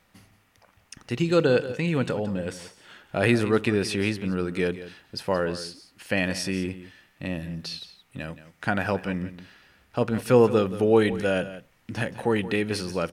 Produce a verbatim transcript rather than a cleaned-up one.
Did he go to? I think he went to Ole Miss. Uh, he's a rookie this year. He's been really good as far as fantasy and you know, kind of helping helping fill the void that that Corey Davis has left.